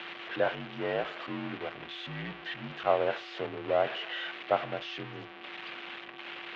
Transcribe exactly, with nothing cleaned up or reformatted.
La rivière coule vers le sud, puis traverse le lac par Machemou.